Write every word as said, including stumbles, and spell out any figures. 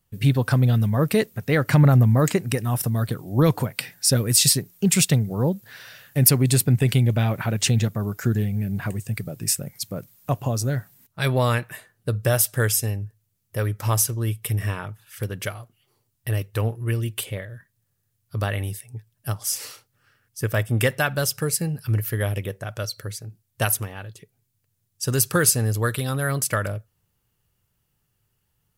people coming on the market, but they are coming on the market and getting off the market real quick. So it's just an interesting world. And so we've just been thinking about how to change up our recruiting and how we think about these things, but I'll pause there. I want the best person that we possibly can have for the job. And I don't really care about anything else. So if I can get that best person, I'm going to figure out how to get that best person. That's my attitude. So this person is working on their own startup.